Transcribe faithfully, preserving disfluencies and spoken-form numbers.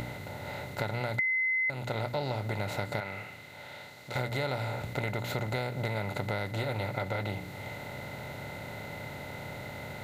karena telah Allah binasakan. Bahagialah penduduk surga dengan kebahagiaan yang abadi.